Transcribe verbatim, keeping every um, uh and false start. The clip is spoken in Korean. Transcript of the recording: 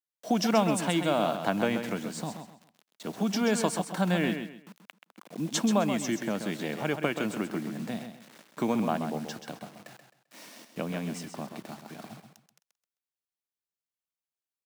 호주랑 사이가 단단히 틀어져서 호주에서 석탄을 엄청 많이 수입해와서 이제 화력발전소를 돌리는데 그건 많이 멈췄다고 합니다. 영향이 있을 것 같기도 하고요.